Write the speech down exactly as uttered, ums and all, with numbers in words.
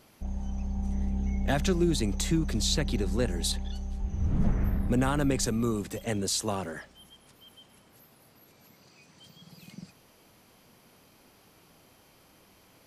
After losing two consecutive litters, Manana makes a move to end the slaughter.